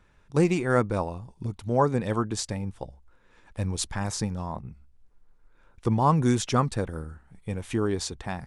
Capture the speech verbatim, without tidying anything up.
Lady Arabella looked more than ever disdainful, and was passing on. The mongoose jumped at her in a furious attack.